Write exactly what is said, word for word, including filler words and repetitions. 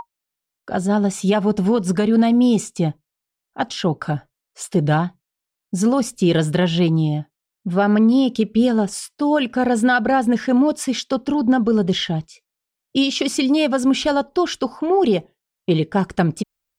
Казалось, я вот-вот сгорю на месте. От шока, стыда, злости и раздражения. Во мне кипело столько разнообразных эмоций, что трудно было дышать. И еще сильнее возмущало то, что Хмури, или как там